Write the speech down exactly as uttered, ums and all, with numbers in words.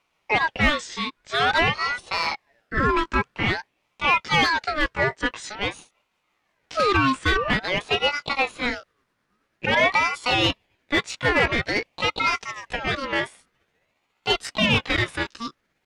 開始じゅうど編成、運にとっては東京駅に到着します。黄色い線までお下がりください。横断者は立川までこの後に止まります。立川から先、